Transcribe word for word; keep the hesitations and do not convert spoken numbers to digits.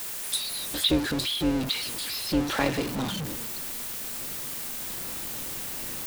to compute the private one.